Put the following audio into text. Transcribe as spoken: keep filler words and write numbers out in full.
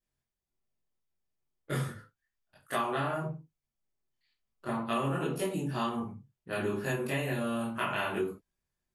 Con đó con ờ nó được chép thiên thần, rồi được thêm cái ờ, hoặc là được